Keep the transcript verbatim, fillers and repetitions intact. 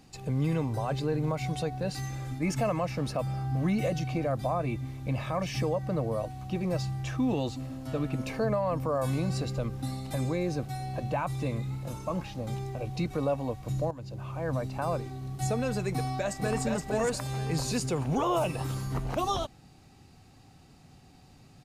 Immunomodulating mushrooms like this, these kind of mushrooms help re-educate our body in how to show up in the world, giving us tools that we can turn on for our immune system and ways of adapting and functioning at a deeper level of performance and higher vitality. Sometimes I think the best medicine in the forest is just to run. Come on!